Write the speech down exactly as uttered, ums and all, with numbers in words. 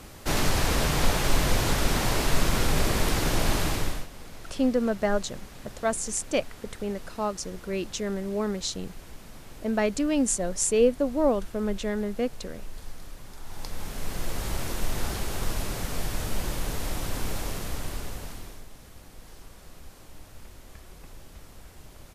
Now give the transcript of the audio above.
Kingdom of Belgium had thrust a stick between the cogs of the great German war machine, and by doing so saved the world from a German victory.